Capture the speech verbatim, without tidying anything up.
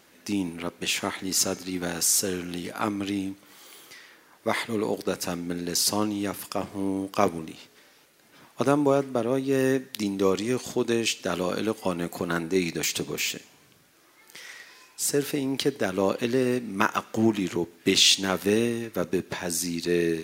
الدين رب اشرح لي صدري ويسر لي أمري واحلل عقدة من لسانی یفقهوا قولی. آدم باید برای دینداری خودش دلایل قانع کننده ای داشته باشه. صرف این که دلایل معقولی رو بشنوه و بپذیره